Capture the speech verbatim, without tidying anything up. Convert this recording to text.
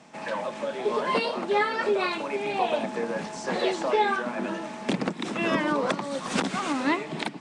twenty people back there that said they saw you driving it.